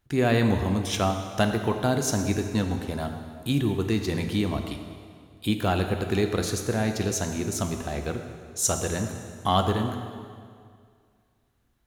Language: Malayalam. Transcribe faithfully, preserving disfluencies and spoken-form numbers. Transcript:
യായ മുഹമ്മദ് ഷാ തൻ്റെ കൊട്ടാര സംഗീതജ്ഞർ മുഖേന ഈ രൂപത്തെ ജനകീയമാക്കി. ഈ കാലഘട്ടത്തിലെ പ്രശസ്തരായ ചില സംഗീത സംവിധായകർ സദരംഗ്, ആദരംഗ്